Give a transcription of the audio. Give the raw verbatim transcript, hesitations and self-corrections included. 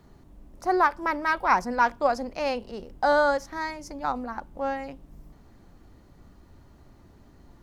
ฉันรักมันมากกว่าฉันรักตัวฉันเองอีกเออใช่ฉันยอมรับเว้ย